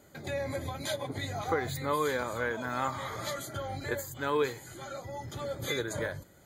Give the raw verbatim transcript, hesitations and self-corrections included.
Pretty snowy out right now. It's snowy. Look at this guy.